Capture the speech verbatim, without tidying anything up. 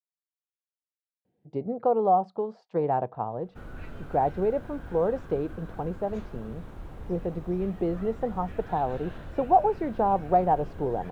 Didn't go to law school straight out of college. He graduated from Florida State in twenty seventeen with a degree in business and hospitality. So what was your job right out of school, Emma?